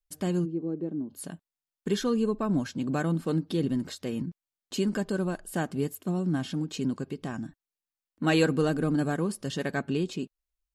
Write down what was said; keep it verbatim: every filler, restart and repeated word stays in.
заставил его обернуться. Пришел его помощник, барон фон Кельвингштейн, чин которого соответствовал нашему чину капитана. Майор был огромного роста, широкоплечий,